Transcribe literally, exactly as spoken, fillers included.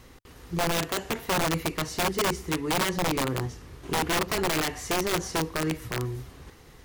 Llibertat per fer modificacions i distribuir les millores, inclou també l'accés al seu codi font.